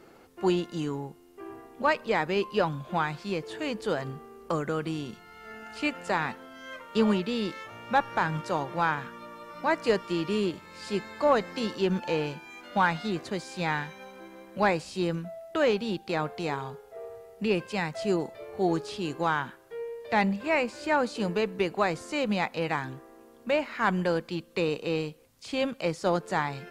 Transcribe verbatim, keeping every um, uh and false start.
肥油，我也要用欢喜的嘴唇学落你。七节，因为你要帮助我，我就伫你是果的低音下欢喜出声。我的心对你调调，你的正手扶持我。但遐小想要灭我的性命的人，要陷落伫地下深的所在，